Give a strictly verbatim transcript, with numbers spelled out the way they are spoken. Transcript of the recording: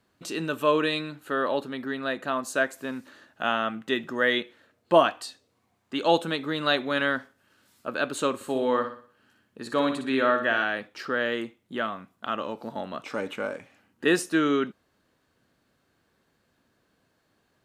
in the voting for Ultimate Greenlight. Collin Sexton um, did great, but the Ultimate Greenlight winner of episode four is going to be our guy, Trae Young, out of Oklahoma. Trey, Trey. This dude